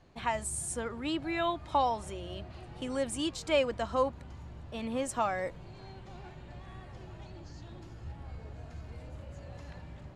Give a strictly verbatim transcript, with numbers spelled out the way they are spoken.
has cerebral palsy. He lives each day with the hope in his heart